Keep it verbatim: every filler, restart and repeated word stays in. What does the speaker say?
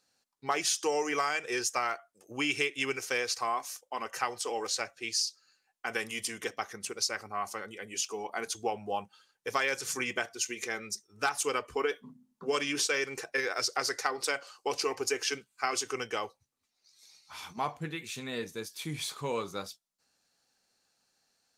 my storyline is that we hit you in the first half on a counter or a set piece, and then you do get back into it in the second half and you, and you score, and it's one one. If I had to free bet this weekend, that's where I put it. What are you saying as, as a counter? What's your prediction? How's it going to go? My prediction is there's two scores that's